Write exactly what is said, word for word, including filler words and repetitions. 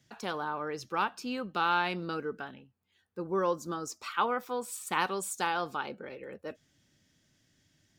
Cocktail Hour is brought to you by Motor Bunny, the world's most powerful saddle-style vibrator that